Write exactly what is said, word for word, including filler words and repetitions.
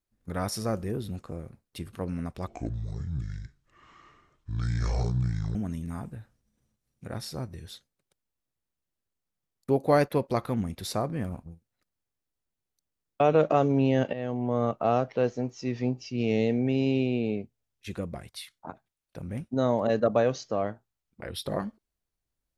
Graças a Deus, nunca tive problema na placa. Mãe, nem, nem erro nenhum. Nem nada. Graças a Deus. Tu, qual é a tua placa mãe? Tu sabe? Ó? Cara, a minha é uma A trezentos e vinte M. Gigabyte. Ah. Também? Não, é da Biostar. Biostar?